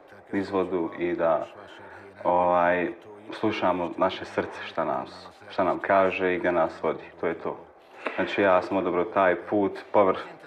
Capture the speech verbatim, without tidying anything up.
izvodu i da ovaj, slušamo naše srce šta, nas, šta nam kaže i ga nas vodi. To je to. Znači ja sam odabrao taj put povrh